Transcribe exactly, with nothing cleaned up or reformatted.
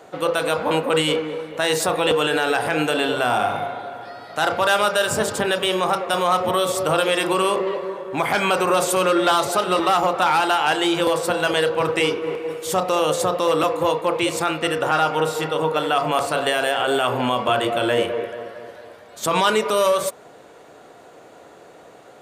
কৃতজ্ঞতা জ্ঞাপন করি, তাই সকলে বলেন আলহামদুলিল্লাহ। তারপরে আমাদের শ্রেষ্ঠ নবী মহাত্মা মহাপুরুষ ধর্মের গুরু মুহাম্মদুর রাসূলুল্লাহ সাল্লাল্লাহু তাআলা আলাইহি ওয়াসাল্লামের প্রতি শত শত লক্ষ কোটি শান্তির ধারা বর্ষিত হোক। আল্লাহুম্মা সাল্লি আলাইহি আল্লাহুম্মা বারিক আলাইহি। সম্মানিত